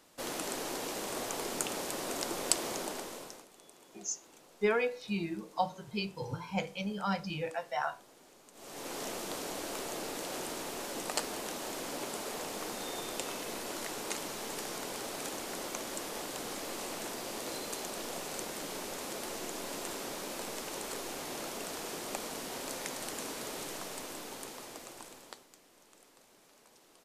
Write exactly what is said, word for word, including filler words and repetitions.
Very few of the people had any idea about